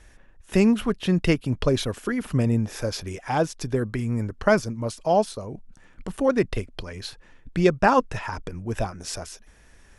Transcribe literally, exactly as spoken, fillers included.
Things which in taking place are free from any necessity as to their being in the present must also, before they take place, be about to happen without necessity.